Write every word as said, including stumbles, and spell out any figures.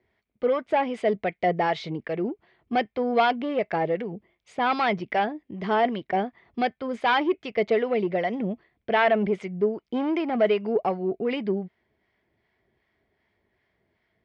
ಪ್ರೋತ್ಸಾಹಿಸಲ್ಪಟ್ಟ ದಾರ್ಶನಿಕರು ಮತ್ತು ವಾಗ್ಗೇಯಕಾರರು ಸಾಮಾಜಿಕ, ಧಾರ್ಮಿಕ ಮತ್ತು ಸಾಹಿತ್ಯಿಕ ಚಳುವಳಿಗಳನ್ನು ಪ್ರಾರಂಭಿಸಿದ್ದು ಇಂದಿನವರೆಗೂ ಅವು ಉಳಿದು